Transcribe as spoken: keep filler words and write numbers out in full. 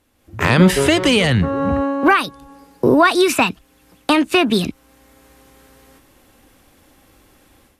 Amphibian. Right. What you said. Amphibian.